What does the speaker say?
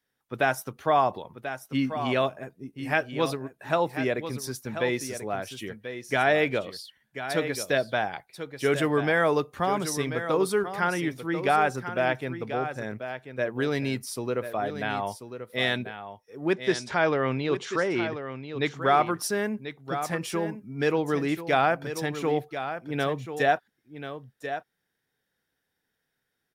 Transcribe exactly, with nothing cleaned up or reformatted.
But that's the problem. But that's the he, problem. He, he, had, he wasn't healthy had, at a consistent basis a last consistent year. Basis Gallegos, last year. Gallegos took a step back. Took a Jojo step Romero back. looked promising, Romero but those are kind of your three guys at the back end of the bullpen that really need solidified now. And with this Tyler O'Neill trade, Nick Robertson, potential middle relief guy, potential, you know, depth, you know, depth.